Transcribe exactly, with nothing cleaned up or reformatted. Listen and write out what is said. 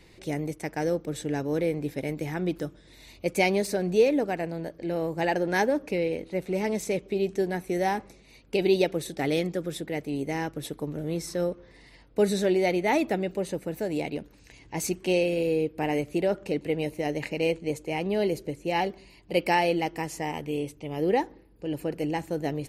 que han destacado por su labor en diferentes ámbitos. Este año son diez los galardonados que reflejan ese espíritu de una ciudad que brilla por su talento, por su creatividad, por su compromiso, por su solidaridad y también por su esfuerzo diario. Así que para deciros que el Premio Ciudad de Jerez de este año, el especial, recae en la Casa de Extremadura, por los fuertes lazos de amistad